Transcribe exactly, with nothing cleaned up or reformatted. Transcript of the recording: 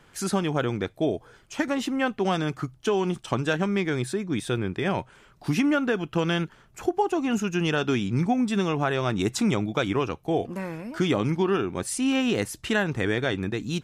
X선이 활용됐고 최근 십 년 동안은 극저온 전자현미경이 쓰이고 있었는데요. 구십 년대부터는 초보적인 수준이라도 인공지능을 활용한 예측 연구가 이루어졌고 네. 그 연구를 뭐 씨에이에스피라는 대회가 있는데 이